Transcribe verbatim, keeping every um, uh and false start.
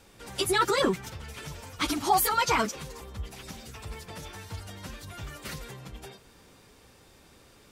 It's not glue! I can pull so much out!